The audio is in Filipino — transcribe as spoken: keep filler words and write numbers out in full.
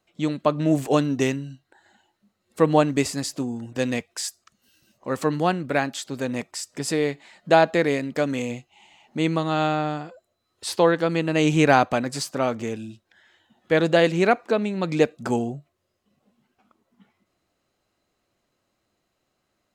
yung pag-move on din from one business to the next or from one branch to the next. Kasi dati rin kami, may mga store kami na nahihirapan, nagsistruggle. Pero dahil hirap kaming mag-let go,